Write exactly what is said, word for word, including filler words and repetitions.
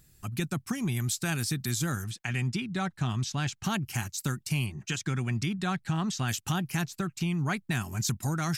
Get the premium status it deserves at Indeed.com slash Podcats13. Just go to Indeed.com slash Podcats13 right now and support our